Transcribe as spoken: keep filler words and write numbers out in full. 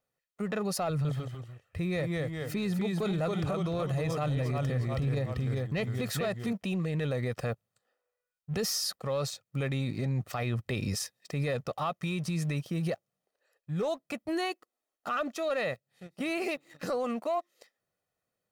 Twitter को साल भर, ठीक है, फेसबुक को लगभग दो ढाई साल लगे थे, ठीक है, ठीक है, नेटफ्लिक्स को आई थिंक तीन महीने लगे थे, this cross bloody in five days, ठीक है। तो आप ये चीज देखिए कि लोग कितने कामचोर है कि उनको